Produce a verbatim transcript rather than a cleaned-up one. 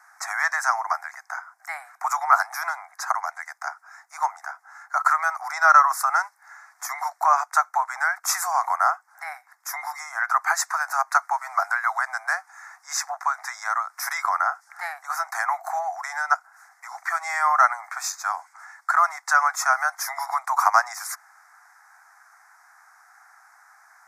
제외 대상으로 만들겠다. 네. 보조금을 안 주는 차로 만들겠다. 이겁니다. 그러니까 그러면 우리나라로서는 중국과 합작법인을 취소하거나 네. 중국이 예를 들어 팔십 퍼센트 합작법인 만들려고 했는데 이십오 퍼센트 이하로 줄이거나 네. 이것은 대놓고 우리는 미국 편이에요라는 표시죠. 그런 입장을 취하면 중국은 또 가만히 있을 수